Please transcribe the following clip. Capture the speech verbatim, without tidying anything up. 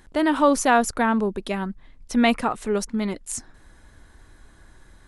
Then a wholesale scramble began to make up for lost minutes.